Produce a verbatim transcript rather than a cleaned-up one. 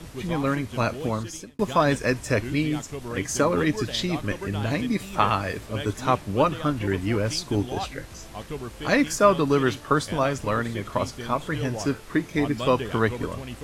Teaching and learning platform simplifies EdTech needs and accelerates achievement in ninety-five of the top one hundred U S school districts. iExcel delivers personalized learning across a comprehensive pre K through twelve curriculum,